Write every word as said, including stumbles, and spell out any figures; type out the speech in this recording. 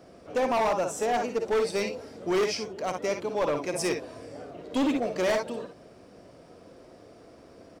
até Mauá da Serra e depois vem o eixo até Camorão. Quer dizer, tudo em concreto,